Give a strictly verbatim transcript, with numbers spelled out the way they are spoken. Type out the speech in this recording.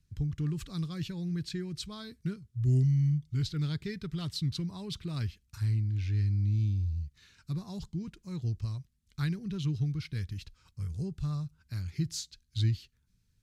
Puncto Luftanreicherung mit C O zwei, ne? Bumm, lässt eine Rakete platzen zum Ausgleich. Ein Genie. Aber auch gut Europa. Eine Untersuchung bestätigt, Europa erhitzt sich